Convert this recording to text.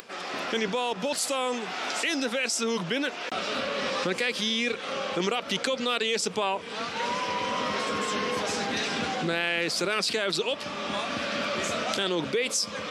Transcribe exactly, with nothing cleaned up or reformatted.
En die bal botst dan in de verste hoek binnen. Dan kijk je hier. Mrap die komt naar de eerste paal. Maar Seraan schuift ze op. En ook Bates.